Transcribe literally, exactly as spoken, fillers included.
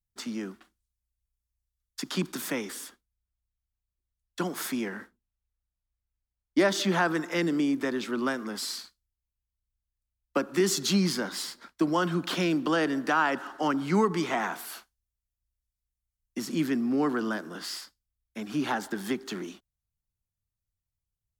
to you to keep the faith. Don't fear. Yes, you have an enemy that is relentless, but this Jesus, the one who came, bled, and died on your behalf, is even more relentless, and he has the victory.